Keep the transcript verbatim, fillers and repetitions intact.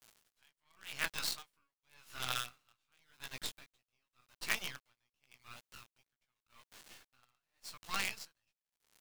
I've already had to suffer with uh, a higher than expected yield on the ten-year when they came uh, a week or two ago. Uh, supply is an issue.